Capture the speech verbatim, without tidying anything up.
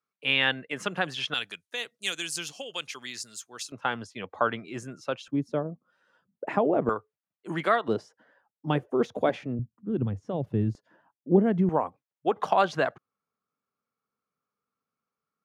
and and sometimes it's just not a good fit. You know, there's there's a whole bunch of reasons where sometimes, you know, parting isn't such sweet sorrow. However, regardless, my first question really to myself is, what did I do wrong? What caused that